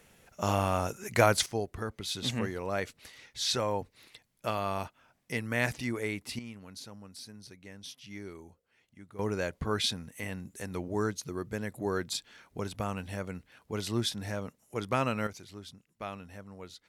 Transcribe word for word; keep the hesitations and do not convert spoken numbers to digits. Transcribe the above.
uh, God's full purposes mm-hmm. for your life. So uh, in Matthew eighteen, when someone sins against you, you go to that person, and, and the words, the rabbinic words, what is bound in heaven, what is loosed in heaven, what is bound on earth is loosed, bound in heaven, what is